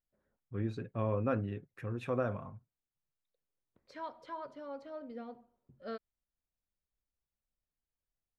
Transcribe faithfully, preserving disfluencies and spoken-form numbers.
五六岁哦，那你平时敲代码？敲敲敲敲的比较